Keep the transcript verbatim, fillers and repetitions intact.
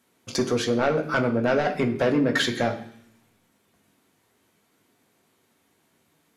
constitucional anomenada Imperi Mexicà.